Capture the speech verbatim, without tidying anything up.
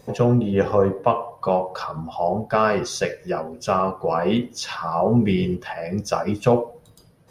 鐘意去北角琴行街食油炸鬼炒麵艇仔粥